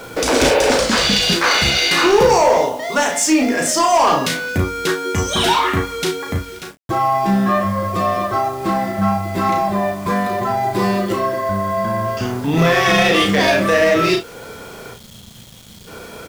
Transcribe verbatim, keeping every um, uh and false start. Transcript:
Cool! Let's sing a song! Yeah! Mary had a little